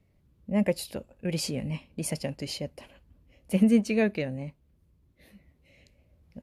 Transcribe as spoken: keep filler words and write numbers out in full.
なんかちょっと嬉しいよね。りさちゃんと一緒やったら。全然違うけどね。